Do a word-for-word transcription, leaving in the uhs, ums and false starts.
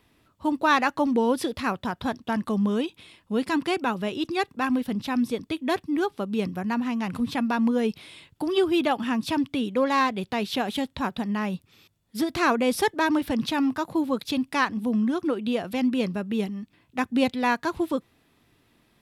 hôm qua đã công bố dự thảo thỏa thuận toàn cầu mới với cam kết bảo vệ ít nhất ba mươi phần trăm diện tích đất, nước và biển vào năm hai không ba mươi, cũng như huy động hàng trăm tỷ đô la để tài trợ cho thỏa thuận này. Dự thảo đề xuất ba mươi phần trăm các khu vực trên cạn vùng nước nội địa ven biển và biển, đặc biệt là các khu vực